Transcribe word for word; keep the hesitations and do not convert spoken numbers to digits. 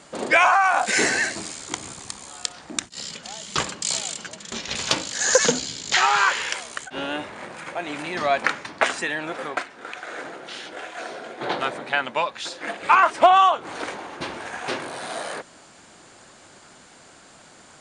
Ah! uh, I didn't even need a ride. Just sit here and look cool. No from can the box. Asshole!